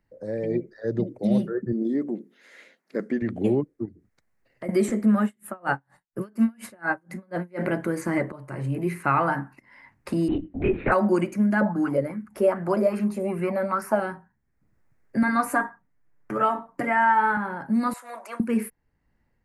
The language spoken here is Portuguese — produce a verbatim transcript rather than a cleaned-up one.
É, é do contra, é inimigo, é perigoso. Aí deixa eu te mostrar, falar. Eu vou te mostrar, vou te mandar enviar para tu essa reportagem. Ele fala que esse algoritmo da bolha, né? Que a bolha é a gente viver na nossa, na nossa própria, no nosso mundinho perfeito.